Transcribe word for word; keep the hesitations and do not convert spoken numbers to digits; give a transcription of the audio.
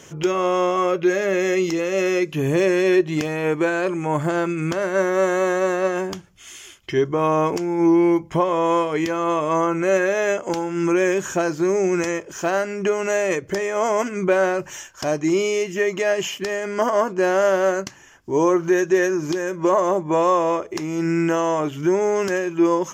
داده یک هدیه بر محمد که با او پایان عمر خزونه خندونه پیامبر خدیجه گشت مادر برد دل ز بابا این نازدون دختر